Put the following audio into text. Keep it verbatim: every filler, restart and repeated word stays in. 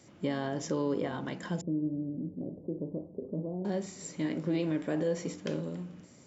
Yeah, so yeah, my cousin, like group of us, group of us, yeah, including my brother, sister.